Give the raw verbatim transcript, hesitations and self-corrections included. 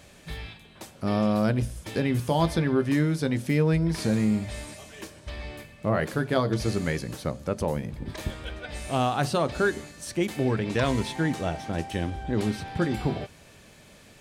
Uh, any any thoughts, any reviews, any feelings, any... All right, Kurt Gallagher says amazing, so that's all we need. Uh, I saw Kurt skateboarding down the street last night, Jim. It was pretty cool.